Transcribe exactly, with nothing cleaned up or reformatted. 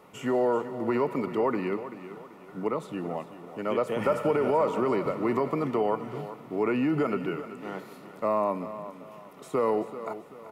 Your, we opened the door to you. What else do you want? You know, that's, that's what it was, really. That we've opened the door. What are you going to do? Um, so